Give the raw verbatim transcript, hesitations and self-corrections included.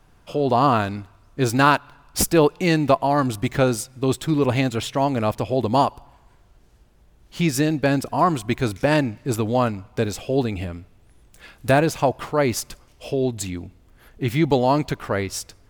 hold on is not still in the arms because those two little hands are strong enough to hold him up. He's in Ben's arms because Ben is the one that is holding him. That is how Christ holds you. If you belong to Christ,